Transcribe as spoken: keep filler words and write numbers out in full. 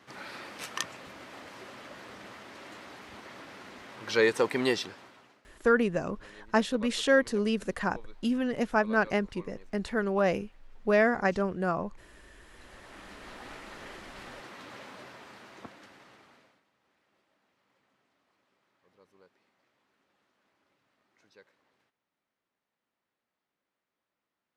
Grzeje całkiem nieźle. thirty though, I shall be sure to leave the cup, even if I've not emptied it, and turn away. Where, I don't know.